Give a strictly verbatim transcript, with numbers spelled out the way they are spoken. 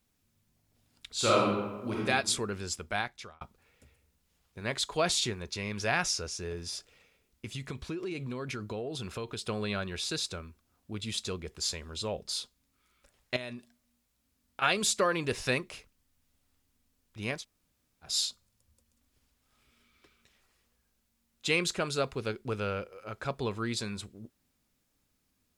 So with that sort of as the backdrop, the next question that James asks us is, if you completely ignored your goals and focused only on your system, would you still get the same results? And I'm starting to think the answer is yes. James comes up with a with a, a couple of reasons